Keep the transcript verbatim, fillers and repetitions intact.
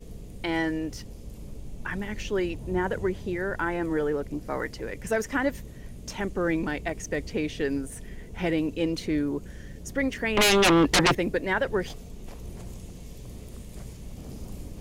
And I'm actually, now that we're here, I am really looking forward to it, because I was kind of tempering my expectations heading into spring training and everything, but now that we're